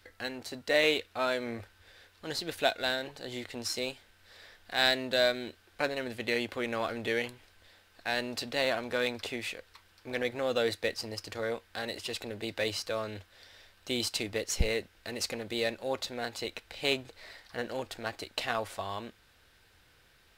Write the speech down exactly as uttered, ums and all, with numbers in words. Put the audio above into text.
and today I'm on a super flatland, as you can see, and um, by the name of the video you probably know what I'm doing. And today I'm going to show, I'm going to ignore those bits in this tutorial, and it's just going to be based on these two bits here, and it's going to be an automatic pig and an automatic cow farm.